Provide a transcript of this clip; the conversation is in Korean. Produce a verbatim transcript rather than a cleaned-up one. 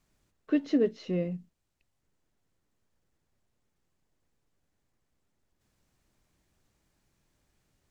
그치, 그치.